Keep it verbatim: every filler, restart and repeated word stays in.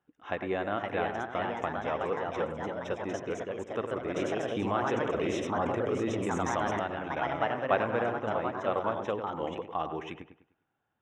ഹരിയാന, രാജസ്ഥാൻ, പഞ്ചാബ്, ജമ്മു, ഛത്തീസ്ഗഡ്, ഉത്തർപ്രദേശ്, ഹിമാചൽ പ്രദേശ്, മധ്യപ്രദേശ് എന്നീ സംസ്ഥാനങ്ങളിലാണ് പരമ്പരാഗതമായി കർവാ ചൗത്ത് നോമ്പ് ആഘോഷിക്കുന്നത്.